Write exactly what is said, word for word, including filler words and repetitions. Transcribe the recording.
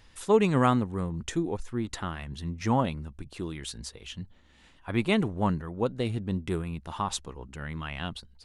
Floating around the room two or three times, enjoying the peculiar sensation, I began to wonder what they had been doing at the hospital during my absence.